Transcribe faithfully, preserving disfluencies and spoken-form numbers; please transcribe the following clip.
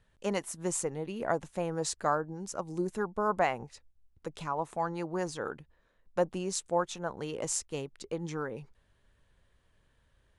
In its vicinity are the famous gardens of Luther Burbank, the California Wizard, but these fortunately escaped injury.